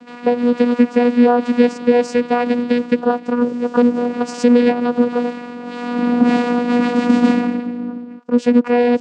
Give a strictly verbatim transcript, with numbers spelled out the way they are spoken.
Benvenuti agli oggi di S B S Italia ventiquattro ore con voi Massimiliano Dugo. Procedure